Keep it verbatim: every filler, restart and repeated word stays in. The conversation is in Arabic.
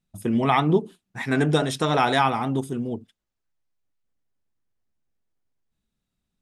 في المول عنده، احنا نبدأ نشتغل عليه على عنده في المول.